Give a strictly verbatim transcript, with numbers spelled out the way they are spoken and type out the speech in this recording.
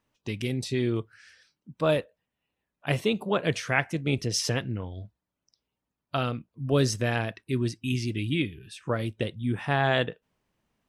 dig into. But I think what attracted me to Sentinel um, was that it was easy to use, right? That you had